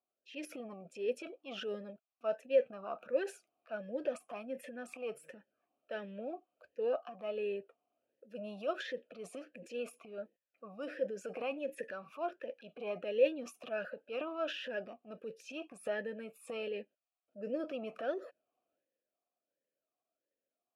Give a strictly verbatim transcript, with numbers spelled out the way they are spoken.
численным детям и женам в ответ на вопрос, кому достанется наследство. Тому, кто одолеет. В нее вшит призыв к действию, выходу за границы комфорта и преодолению страха первого шага на пути к заданной цели. Гнутый металл